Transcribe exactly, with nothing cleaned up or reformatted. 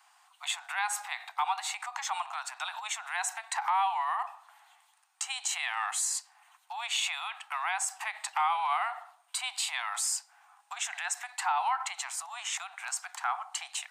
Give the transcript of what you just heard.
we should respect আমাদের শিক্ষককে সম্মান করা উচিত তাহলে we should respect our teachers we should respect our teachers we should respect our teachers we should respect our teacher